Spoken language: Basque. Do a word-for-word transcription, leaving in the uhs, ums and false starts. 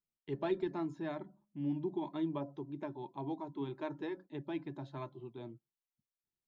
Epaiketan zehar, munduko hainbat tokitako abokatu elkarteek epaiketa salatu zuten.